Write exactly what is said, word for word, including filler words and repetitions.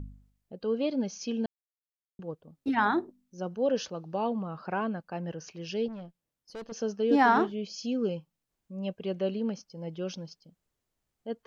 Эта уверенность сильно работу. Ja, Заборы, шлагбаумы, охрана, камеры слежения. Все это создает ja, иллюзию силы, непреодолимости, надежности. Это